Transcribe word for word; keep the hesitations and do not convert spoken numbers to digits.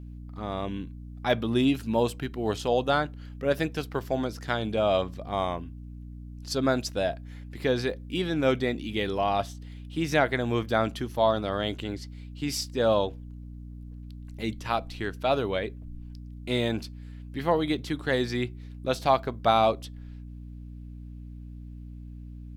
um, I believe most people were sold on, but I think this performance kind of um, cements that, because even though Dan Ige lost, he's not going to move down too far in the rankings. He's still a top-tier featherweight. And before we get too crazy, let's talk about